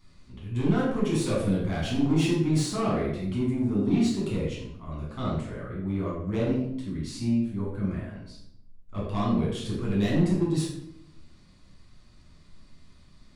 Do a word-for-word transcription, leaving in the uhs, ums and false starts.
Do not put yourself in a passion. We should be sorry to give you the least occasion. On the contrary, we are ready to receive your commands, upon which to put an end to the dispute.